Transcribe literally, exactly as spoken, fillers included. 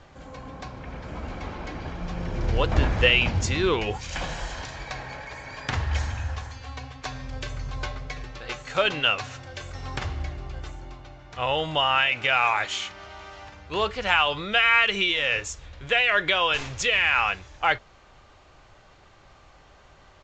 What did they do? They couldn't have. Oh my gosh. Look at how mad he is. They are going down. Our